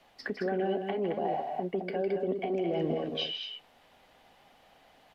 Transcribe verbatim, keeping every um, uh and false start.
could run anywhere and be coded in any language.